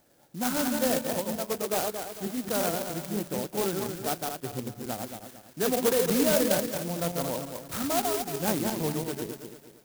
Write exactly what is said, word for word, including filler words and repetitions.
なんでこんなことが次から次へと起こるんですかっていうふうにつながる。でもこれリアルな質問だったのたまらないそういうことです。